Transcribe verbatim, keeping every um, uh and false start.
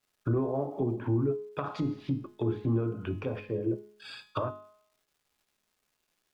Laurent O'Toole participe au synode de Cashel,